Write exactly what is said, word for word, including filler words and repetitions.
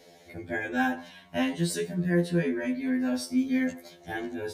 compare that. And just to compare to a regular Dusty here, I'm going to